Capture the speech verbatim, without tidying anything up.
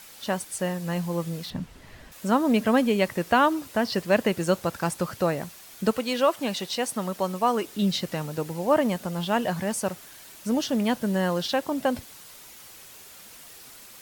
Час – це найголовніше. З вами Мікромедія «Як ти там» та четвертий епізод подкасту «Хто я?». До подій жовтня, якщо чесно, ми планували інші теми до обговорення, та, на жаль, агресор змушує міняти не лише контент